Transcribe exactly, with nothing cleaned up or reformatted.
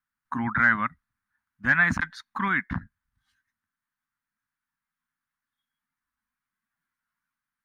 screwdriver. Then I said, screw it.